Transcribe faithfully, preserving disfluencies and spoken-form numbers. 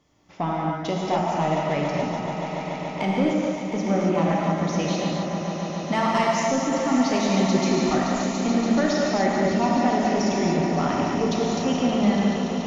farm just outside of Grayton. And this is where we had our conversation. Now, I've split this conversation into two parts. In the first part, we talk about his history with Blythe, which was taken